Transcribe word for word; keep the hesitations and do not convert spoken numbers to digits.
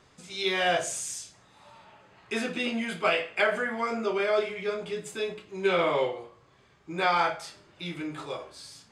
Yes. Is it being used by everyone the way all you young kids think? No. Not even close.